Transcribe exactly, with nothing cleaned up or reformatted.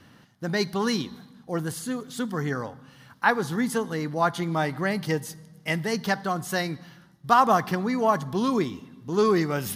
The make-believe or the su- superhero. I was recently watching my grandkids, and they kept on saying, Baba, can we watch Bluey? Bluey was